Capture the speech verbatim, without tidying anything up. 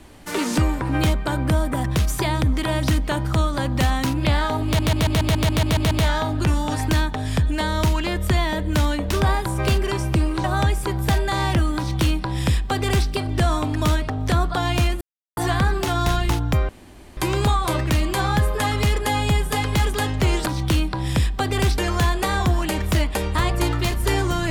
Идут непогода, вся дрожит от холода. Мяу, мяу, мяу, мяу, грустно на улице одной. Глазки грустью носятся на ручки, по дорожке в дом мой топает за мной. Мокрый нос, наверное, замерзла тышечки. По дорожке на улице, а теперь целую.